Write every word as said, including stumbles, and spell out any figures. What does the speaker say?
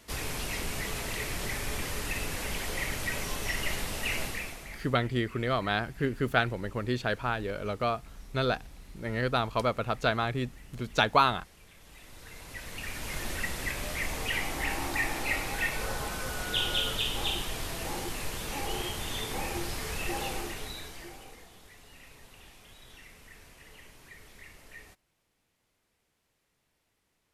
คือบางทีคุณนึกออกไหมคือคือแฟนผมเป็นคนที่ใช้ผ้าเยอะแล้วก็นั่นแหละยังไงก็ตามเขาแบบประทับใจมากที่ใจกว้างอ่ะ